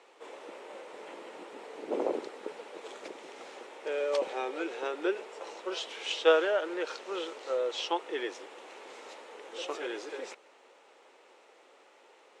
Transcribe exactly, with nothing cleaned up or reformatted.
هعمل هعمل خرجت في الشارع اللي خرج الشون إليزي الشون إليزي